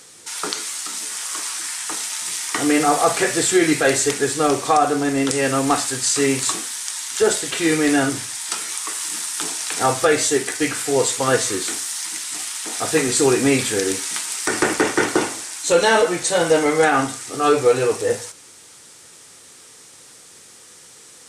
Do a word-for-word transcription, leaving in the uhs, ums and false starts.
I mean, I've kept this really basic. There's no cardamom in here, no mustard seeds, just the cumin and our basic big four spices. I think that's all it needs really. So now that we've turned them around and over a little bit,